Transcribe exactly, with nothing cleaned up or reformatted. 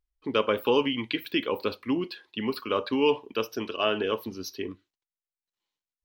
wirken dabei vorwiegend giftig auf das Blut, die Muskulatur und das zentrale Nervensystem.